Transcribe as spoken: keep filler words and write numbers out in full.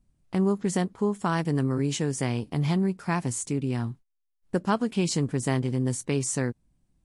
and will present Pool five in the Marie-José and Henry Kravis studio. The publication presented in the Space Survey